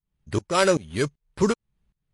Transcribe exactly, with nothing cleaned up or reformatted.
దుకాణం ఎప్పుడూ